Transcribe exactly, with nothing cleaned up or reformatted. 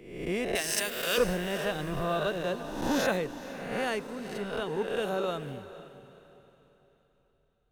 त्यांच्या कर भरण्याच्या अनुभवाबद्दल खुश आहेत हे ऐकून चिंतामुक्त झालो आम्ही.